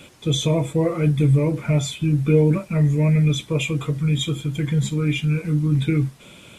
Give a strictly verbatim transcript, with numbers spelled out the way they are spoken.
The software I develop has to build and run in a special company-specific installation in Ubuntu.